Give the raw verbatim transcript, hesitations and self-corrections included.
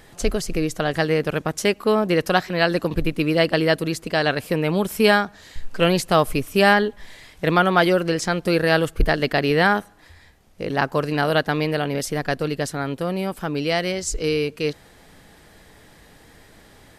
Pacheco, sí que he visto al alcalde de Torre Pacheco, directora general de Competitividad y Calidad Turística de la región de Murcia, cronista oficial, hermano mayor del Santo y Real Hospital de Caridad, eh, la coordinadora también de la Universidad Católica San Antonio, familiares eh, que...